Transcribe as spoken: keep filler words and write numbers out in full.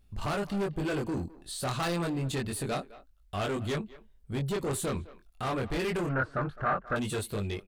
భారతీయ పిల్లలకు సహాయం అందించే దిశగా ఆరోగ్యం, విద్య కోసం ఆమె పేరిట ఉన్న సంస్థ పనిచేస్తోంది.